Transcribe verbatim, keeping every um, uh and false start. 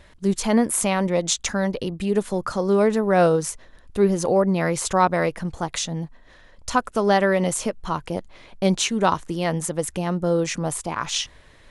Lieutenant Sandridge turned a beautiful couleur de rose through his ordinary strawberry complexion, tucked the letter in his hip pocket, and chewed off the ends of his gamboge mustache.